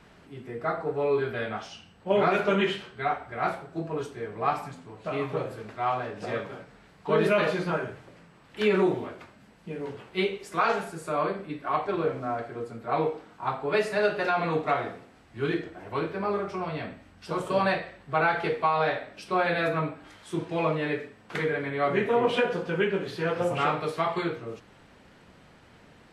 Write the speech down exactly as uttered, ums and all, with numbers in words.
itekako volili da je naša. Ovo gradsko, ništa. Gra, gradsko kupalište je vlasništvo hidrocentrale Đerdap. Koji izraci znaju? I Rugla. I Rugla. I slažem se sa ovim i apelujem na hidrocentralu, ako već ne date nama na upravljanje, ljudi, pa ne vodite malo računa o njemu. Što su one barake pale, što je, ne znam, su polomljeni privremeni objekti. Vi tamo šetate, videli ste, ja tamo šetam. Znam to svako jutro.